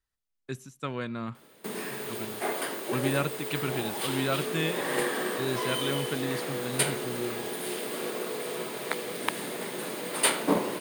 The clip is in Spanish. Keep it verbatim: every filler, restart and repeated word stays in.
Este está bueno. Está bueno. Olvidarte, ¿qué prefieres? Olvidarte de desearle un feliz cumpleaños a tu